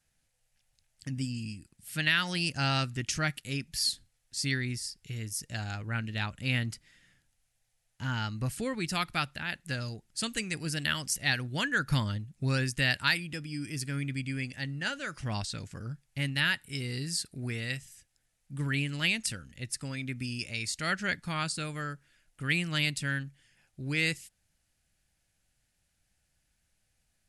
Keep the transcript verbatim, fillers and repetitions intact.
the finale of the Trek Apes series is uh, rounded out. And um, before we talk about that, though, something that was announced at WonderCon was that I D W is going to be doing another crossover, and that is with Green Lantern. It's going to be a Star Trek crossover, Green Lantern, with